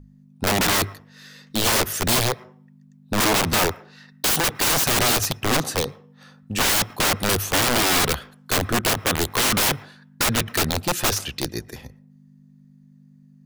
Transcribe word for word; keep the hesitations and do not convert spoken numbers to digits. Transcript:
Number ایک یہ free ہے. نمبر دو اس میں کئی سارے ایسی ٹولس ہیں جو آپ کو اپنے فون اور کمپیوٹر پر ریکارڈ اور ایڈٹ کرنے کی فیسلٹی دیتے ہیں.